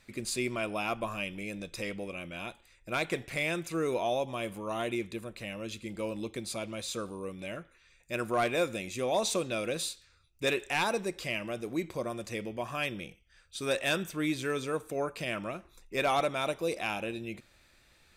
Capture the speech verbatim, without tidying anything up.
You can see my lab behind me and the table that I'm at. And I can pan through all of my variety of different cameras. You can go and look inside my server room there and a variety of other things. You'll also notice that it added the camera that we put on the table behind me. So the M three thousand four camera, it automatically added, and you